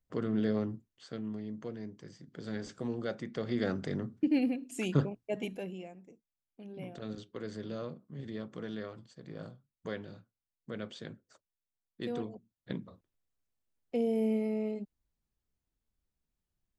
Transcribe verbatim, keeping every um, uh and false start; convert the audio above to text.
por un león. Son muy imponentes y pues es como un gatito gigante, ¿no? Sí, como un gatito gigante, un león. Entonces por ese lado me iría por el león. Sería buena, buena opción. ¿Y Qué bueno. tú? En- Eh,